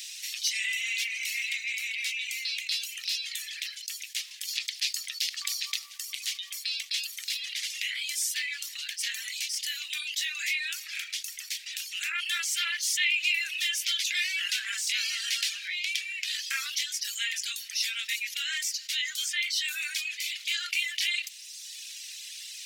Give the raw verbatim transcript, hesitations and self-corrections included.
Should have been your first realization. You can take